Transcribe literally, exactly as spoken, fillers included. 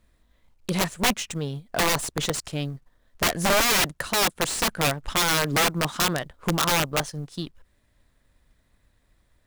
It hath reached me, O auspicious king, that Zayed called for succor upon our Lord Mohammed, whom Allah bless and keep.